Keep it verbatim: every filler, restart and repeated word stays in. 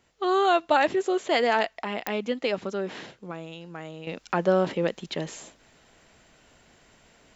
Oh, but I feel so sad that I, I, I didn't take a photo with my my other favourite teachers